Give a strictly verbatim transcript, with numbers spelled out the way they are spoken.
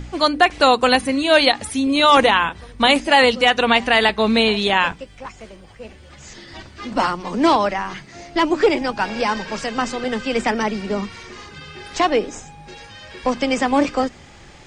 En contacto con la señora, señora, maestra del teatro, maestra de la comedia. ¿Qué clase de mujer es? Vamos, Nora. Las mujeres no cambiamos por ser más o menos fieles al marido. Ya ves, vos tenés amores con...